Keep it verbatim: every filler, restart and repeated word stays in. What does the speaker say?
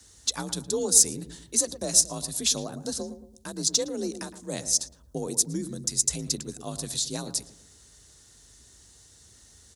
Out-of-door scene is at best artificial and little, and is generally at rest, or its movement is tainted with artificiality.